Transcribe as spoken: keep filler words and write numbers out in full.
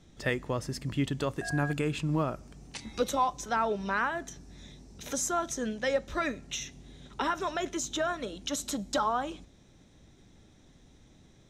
Take whilst his computer doth its navigation work. But art thou mad? For certain they approach. I have not made this journey just to die.